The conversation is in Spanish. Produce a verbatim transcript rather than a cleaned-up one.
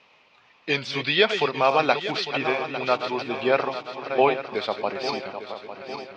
En su día formaba la cúspide una cruz de hierro, hoy desaparecida.